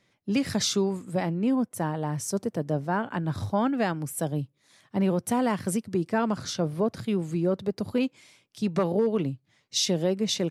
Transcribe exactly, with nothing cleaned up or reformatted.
לי חשוב ואני רוצה לעשות את הדבר הנכון והמוסרי. אני רוצה להחזיק בעיקר מחשבות חיוביות בתוכי, כי ברור לי שרגע של